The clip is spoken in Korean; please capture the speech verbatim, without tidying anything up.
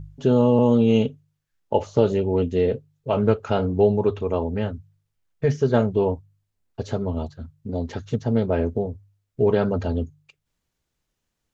통증이 없어지고 이제 완벽한 몸으로 돌아오면 헬스장도 같이 한번 가자. 난 작심 삼 일 말고 올해 한번 다녀.